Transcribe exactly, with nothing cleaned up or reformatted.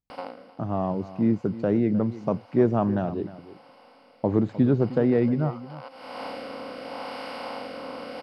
हाँ, उसकी सच्चाई एकदम सबके सामने आ जाएगी। और फिर उसकी जो सच्चाई आएगी ना,